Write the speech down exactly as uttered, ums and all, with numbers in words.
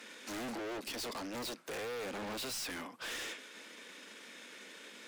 울고 계속 안 놔줬대 라고 하셨어요.